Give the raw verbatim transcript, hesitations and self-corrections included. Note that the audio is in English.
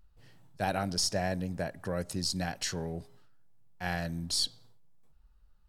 that understanding that growth is natural and